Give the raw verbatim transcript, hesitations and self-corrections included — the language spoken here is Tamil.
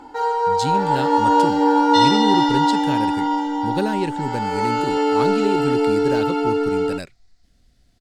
ஜீன் லா மற்றும் இருநூறு பிரெஞ்சுக்காரர்கள் முகலாயர்களுடன் இணைந்து ஆங்கிலேயர்களுக்கு எதிராக போர் புரிந்தனர்.